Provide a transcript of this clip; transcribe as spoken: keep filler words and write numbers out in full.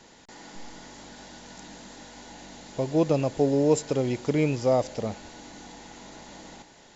погода на полуострове крым завтра